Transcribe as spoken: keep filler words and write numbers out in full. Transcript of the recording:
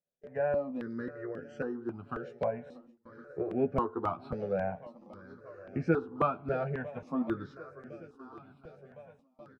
ago, then maybe you weren't saved in the first place. We'll, we'll talk about some of that. He says, but now here's the fruit of the Spirit.